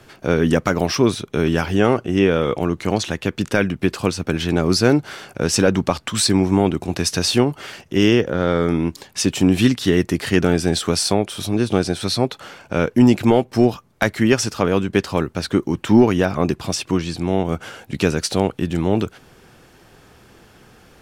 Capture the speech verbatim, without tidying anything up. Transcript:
il euh, n'y a pas grand-chose, il euh, n'y a rien, et euh, en l'occurrence la capitale du pétrole s'appelle Genausen, euh, c'est là d'où partent tous ces mouvements de contestation, et euh, c'est une ville qui a été créée dans les années soixante, soixante-dix, dans les années soixante, euh, uniquement pour accueillir ces travailleurs du pétrole, parce que autour il y a un des principaux gisements euh, du Kazakhstan et du monde.